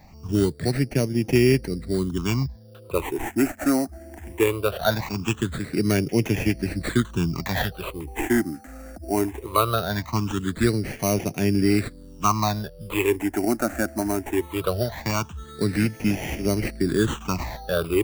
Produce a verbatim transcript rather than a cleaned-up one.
hohe Profitabilität und hohen Gewinn. Das ist nicht so, denn das alles entwickelt sich immer in unterschiedlichen Zyklen, unterschiedlichen Schüben. Und wann man eine Konsolidierungsphase einlegt, wann man die Rendite runterfährt, wann man sie wieder hochfährt und wie dieses Zusammenspiel ist, das erlebt